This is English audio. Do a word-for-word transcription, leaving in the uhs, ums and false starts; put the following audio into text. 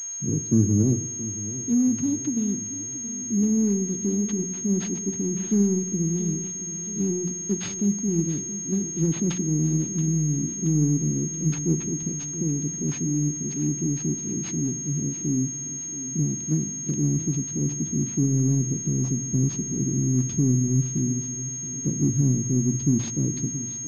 And we talked about knowing that the ultimate choice is between fear and love. And it struck me that that your first of all, I, I wrote a, a spiritual text called A Course in Miracles, and you can essentially sum up the whole thing like that, that life is a choice between fear or love, that those are basically the only two emotions that we have, or the two states of